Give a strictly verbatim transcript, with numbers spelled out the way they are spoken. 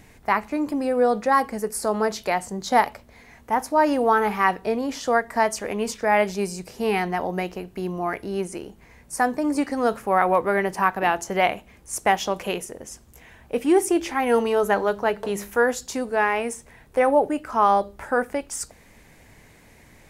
Factoring can be a real drag because it's so much guess and check. That's why you want to have any shortcuts or any strategies you can that will make it be more easy. Some things you can look for are what we're going to talk about today, special cases. If you see trinomials that look like these first two guys, they're what we call perfect squares.